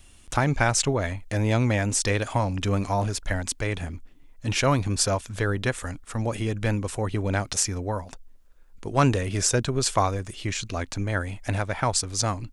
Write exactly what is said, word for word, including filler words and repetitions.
Time passed away, and the young man stayed at home doing all his parents bade him, and showing himself very different from what he had been before he went out to see the world. But one day he said to his father that he should like to marry, and have a house of his own.